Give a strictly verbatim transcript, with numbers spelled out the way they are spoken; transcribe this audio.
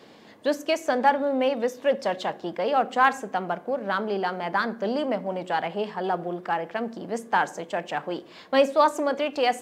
जिसके संदर्भ में विस्तृत चर्चा की गई और चार सितंबर को रामलीला मैदान दिल्ली में होने जा रहे हल्ला बोल कार्यक्रम की विस्तार से चर्चा हुई। वहीं स्वास्थ्य मंत्री टी एस